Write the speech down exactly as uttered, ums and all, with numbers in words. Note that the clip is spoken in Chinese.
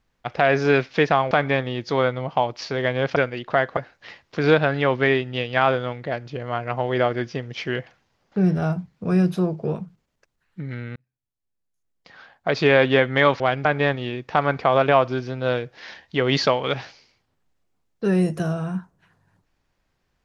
啊，它还是非常饭店里做的那么好吃，感觉整的一块块，不是很有被碾压的那种感觉嘛，然后味道就进不去。对的，我也做过。嗯，而且也没有玩饭店里他们调的料汁真的有一手的。对的，